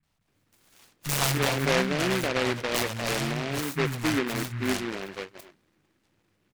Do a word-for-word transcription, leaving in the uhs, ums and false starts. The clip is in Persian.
تیراندازان برای بالاتر من به سوی من تیر میاندازند.